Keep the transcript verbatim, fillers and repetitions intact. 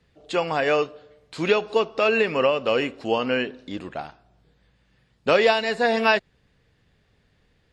걱정하여 두렵고 떨림으로 너희 구원을 이루라. 너희 안에서 행하신